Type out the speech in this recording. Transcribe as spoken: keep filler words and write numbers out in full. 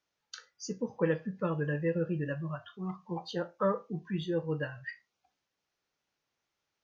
C'est pourquoi la plupart de la verrerie de laboratoire contient un ou plusieurs rodages.